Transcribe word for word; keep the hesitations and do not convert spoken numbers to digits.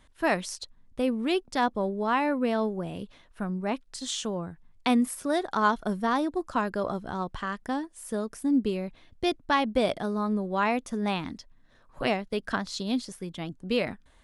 First, they rigged up a wire railway from wreck to shore and slid off a valuable cargo of alpaca, silks, and beer bit by bit along the wire to land, where they conscientiously drank the beer.